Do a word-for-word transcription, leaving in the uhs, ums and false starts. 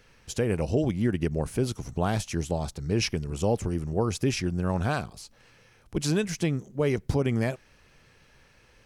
State had a whole year to get more physical from last year's loss to Michigan. The results were even worse this year than their own house, which is an interesting way of putting that.